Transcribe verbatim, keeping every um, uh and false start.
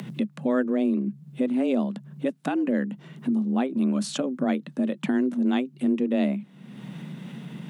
It poured rain, it hailed, it thundered, and the lightning was so bright that it turned the night into day.